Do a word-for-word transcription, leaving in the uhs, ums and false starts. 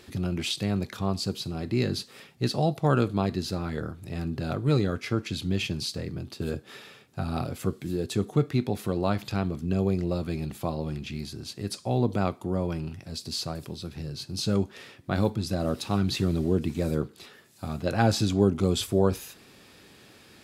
can understand the concepts and ideas is all part of my desire and uh, really our church's mission statement to uh, for to equip people for a lifetime of knowing, loving, and following Jesus. It's all about growing as disciples of His. And so my hope is that our times here in the Word together, uh, that as His Word goes forth,